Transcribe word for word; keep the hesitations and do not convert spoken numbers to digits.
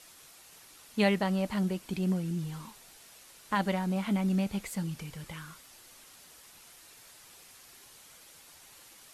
열방의 방백들이 모이며 아브라함의 하나님의 백성이 되도다.